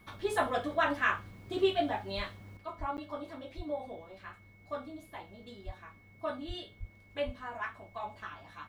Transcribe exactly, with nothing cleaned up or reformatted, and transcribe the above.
พี่สำรวจทุกวันค่ะที่พี่เป็นแบบนี้ก็เพราะมีคนที่ทำให้พี่โมโหไงคะคนที่นิสัยไม่ดีอะค่ะคนที่เป็นภาระของกองถ่ายอะค่ะ